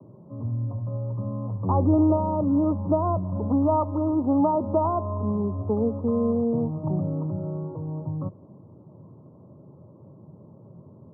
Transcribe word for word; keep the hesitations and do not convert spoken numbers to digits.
I get mad and you snap, but we always and right back to me, fake it.